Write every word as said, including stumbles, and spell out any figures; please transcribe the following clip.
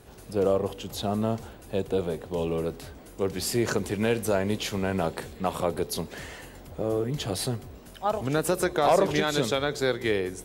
Ձեր առողջությանը հետևեք բոլորդ, որպեսզի խնդիրներ ձայնի չունենաք նախագծում։ Ինչ ասեմ։ Մնացածը կասի միանշանակ Սերգեյից։